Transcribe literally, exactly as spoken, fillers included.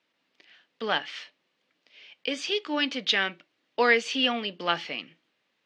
Bluff. Is he going to jump, or is he only bluffing?